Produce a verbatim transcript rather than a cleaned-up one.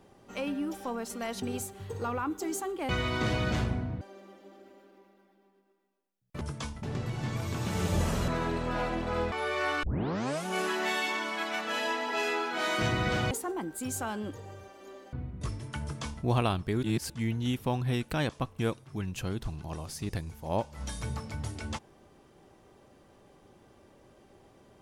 A U forward slash list 瀏覽最新嘅。新聞資訊。烏克蘭表示願意放棄加入北約，換取同俄羅斯停火。